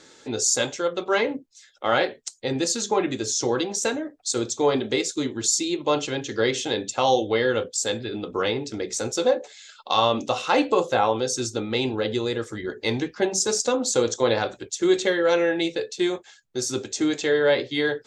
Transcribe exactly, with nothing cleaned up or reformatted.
in the center of the brain. All right. And this is going to be the sorting center. So it's going to basically receive a bunch of integration and tell where to send it in the brain to make sense of it. Um, the hypothalamus is the main regulator for your endocrine system. So it's going to have the pituitary right underneath it too. This is the pituitary right here.